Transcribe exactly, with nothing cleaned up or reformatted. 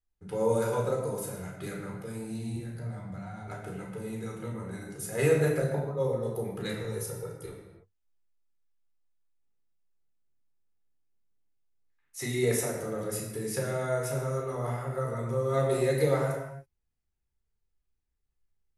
Puedo es otra cosa, las piernas pueden ir acalambradas, las piernas pueden ir de otra manera. Entonces ahí es donde está como lo, lo complejo de esa cuestión. Sí, exacto, la resistencia esa la vas agarrando a medida que vas